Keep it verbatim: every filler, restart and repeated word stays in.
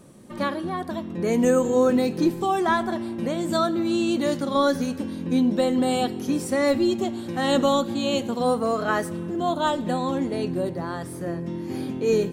Cariâtre, des neurones qui folâtrent, des ennuis de transit, une belle-mère qui s'invite, un banquier trop vorace, le moral dans les godasses. Et